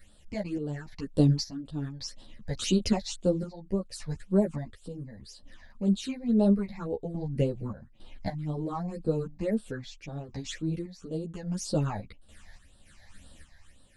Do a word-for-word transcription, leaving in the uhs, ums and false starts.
Betty laughed at them sometimes, but she touched the little books with reverent fingers when she remembered how old they were and how long ago their first childish readers laid them aside.